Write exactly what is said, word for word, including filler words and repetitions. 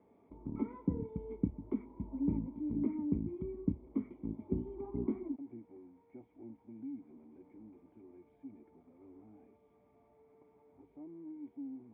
just won't believe in a legend until they've seen it with their own eyes. For some reason,